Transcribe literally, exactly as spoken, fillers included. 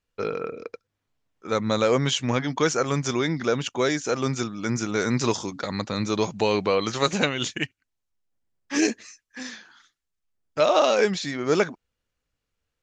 آه، لما لقاه مش مهاجم كويس قال له انزل وينج، لا مش كويس قال له انزل انزل انزل اخرج عامة، انزل روح بار بقى ولا شوف هتعمل ايه. اه امشي بيقول لك.